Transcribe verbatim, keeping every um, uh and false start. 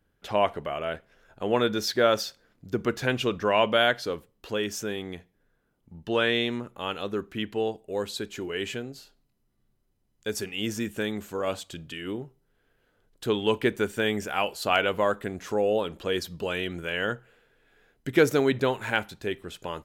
talk about. I, I want to discuss the potential drawbacks of placing blame on other people or situations. It's an easy thing for us to do, to look at the things outside of our control and place blame there, because then we don't have to take responsibility.